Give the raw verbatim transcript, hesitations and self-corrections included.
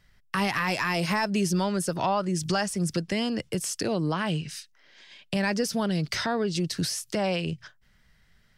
I, I, I have these moments of all these blessings, but then it's still life. And I just want to encourage you to stay